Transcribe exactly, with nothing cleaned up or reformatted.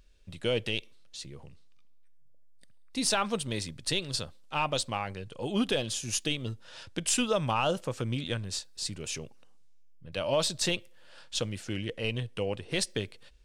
end de gør i dag, siger hun. De samfundsmæssige betingelser, arbejdsmarkedet og uddannelsessystemet betyder meget for familiernes situation. Men der er også ting, som ifølge Anne Dorte Hestbæk